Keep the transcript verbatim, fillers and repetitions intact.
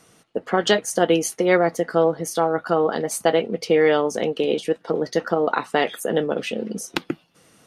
The project studies theoretical, historical, and aesthetic materials engaged with political affects and emotions.